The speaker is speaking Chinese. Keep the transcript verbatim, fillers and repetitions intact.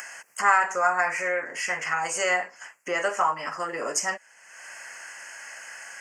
它主要还是审查一些别的方面和旅游签。